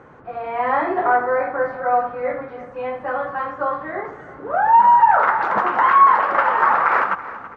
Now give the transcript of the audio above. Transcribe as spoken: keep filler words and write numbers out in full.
And our very first row here, would you stand, Cello Time Soldiers? Woo!